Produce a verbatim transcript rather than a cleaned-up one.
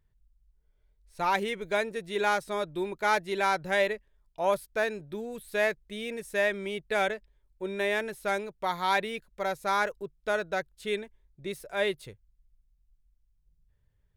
साहिबगञ्ज जिलासँ दुमका जिला धरि औसतन दू सए तीन सए मीटर उन्नयन सङ्ग पहाड़ीक प्रसार उत्तर दच्छिन दिस अछि।